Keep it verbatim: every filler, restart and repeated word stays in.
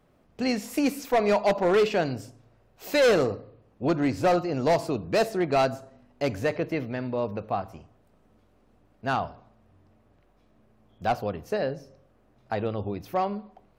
Please cease from your operations. Fail would result in lawsuit. Best regards, executive member of the party. Now, that's what it says. I don't know who it's from.